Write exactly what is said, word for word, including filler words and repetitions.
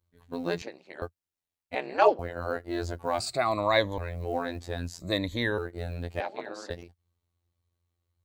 religion here. And nowhere is a crosstown rivalry more intense than here in the capital city.